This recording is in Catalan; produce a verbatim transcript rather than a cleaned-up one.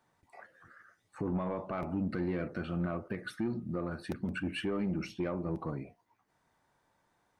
Formava part d'un taller artesanal tèxtil de la circumscripció industrial d'Alcoi.